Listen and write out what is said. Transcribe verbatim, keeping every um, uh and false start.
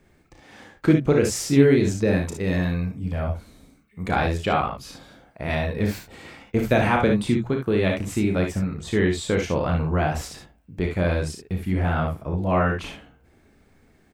could put a serious dent in, you know, guys' jobs. And if if that happened too quickly, I can see like some serious social unrest, because if you have a large